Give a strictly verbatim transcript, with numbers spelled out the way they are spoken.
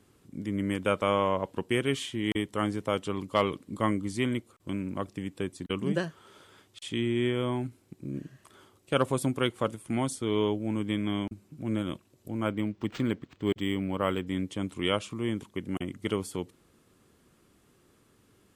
din imediata apropiere și tranzita acel gang zilnic în activitățile lui. Da. Și chiar a fost un proiect foarte frumos, unul din, une, una din puținele picturi murale din centrul Iașului, pentru că e mai greu să